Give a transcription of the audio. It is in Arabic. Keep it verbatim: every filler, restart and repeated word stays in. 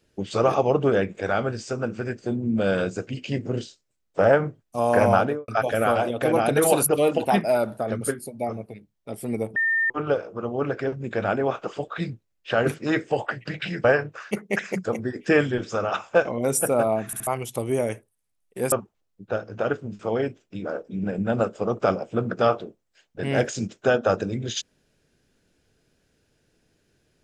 وبصراحه برضو يعني كان عامل السنه اللي فاتت فيلم ذا بي كيبرز، فاهم؟ كان اه، عليه كان كان تحفه، ع- كان يعتبر كان عليه نفس واحده الستايل بتاع فقد. آه، بتاع كان بي- المسلسل ده عامه، بتاع الفيلم ده. بقول لك انا بقول لك يا ابني، كان عليه واحده فقد، مش عارف ايه فقد بيكي، فاهم؟ كان بيقتلني بصراحه. هو لسه بصراحه مش طبيعي. يس. انت انت عارف من فوائد ان إن انا اتفرجت على الافلام بتاعته، مم. الاكسنت بتاعت بتاعت الانجليش